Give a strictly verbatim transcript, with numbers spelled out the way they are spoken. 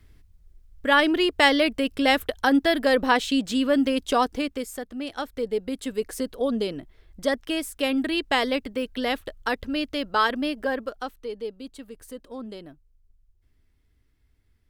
Primary palate दे cleft अंतर्गर्भाशी जीवन दे चौथे ते सतमें हफ्ते दे बिच्च विकसत होंदे न, जद् के सेकेंडरी पैलेट दे क्लेफ्ट अठमें ते बाह्‌रमें गर्भ हफ्ते दे बिच्च विकसत होंदे न।